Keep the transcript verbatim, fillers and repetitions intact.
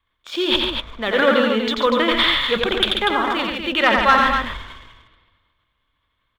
சீ, நடுரோடில் நின்று கொண்டு எப்படி கெட்ட வார்த்தையில் திட்டுகிறார் பார்.